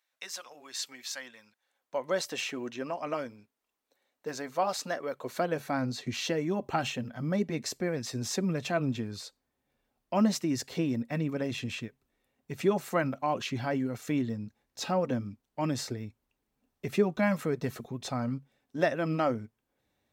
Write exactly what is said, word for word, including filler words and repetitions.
isn't always smooth sailing, but rest assured you're not alone. There's a vast network of fellow fans who share your passion and may be experiencing similar challenges. Honesty is key in any relationship. If your friend asks you how you are feeling, tell them honestly. If you're going through a difficult time, let them know.